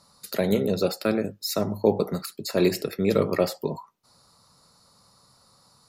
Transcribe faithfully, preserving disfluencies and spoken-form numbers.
Устранения застали самых опытных специалистов мира врасплох.